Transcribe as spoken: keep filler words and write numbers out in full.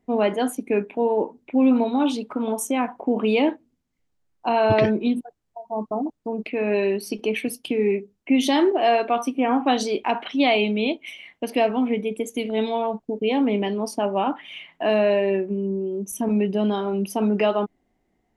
on va dire, c'est que pour, pour le moment, j'ai commencé à courir Ok. euh, une fois de temps en temps. Donc, euh, c'est quelque chose que, que j'aime euh, particulièrement. Enfin, j'ai appris à aimer parce qu'avant, je détestais vraiment courir, mais maintenant, ça va. Euh, ça me donne un, ça me garde un